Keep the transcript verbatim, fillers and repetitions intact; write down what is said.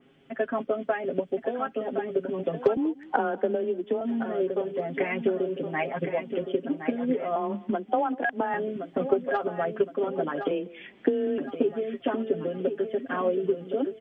cái không phân phái là một số các hoạt động ban được không tổng cũng từ lời dù cho người còn trạng ca cho rừng chừng này ở cái chuyện chuyện này mình toan các ban mình tổng cũng ra bằng vài cực con là lại gì cứ thì trong trường đến được cái chất ao dùng chút